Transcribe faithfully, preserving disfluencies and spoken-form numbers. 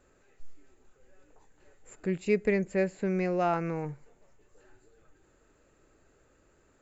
включи принцессу милану